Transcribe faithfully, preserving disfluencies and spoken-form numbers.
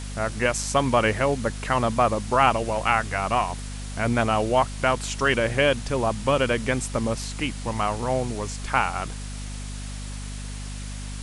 I guess somebody held the counter by the bridle while I got off, and then I walked out straight ahead till I butted against the mesquite where my roan was tied.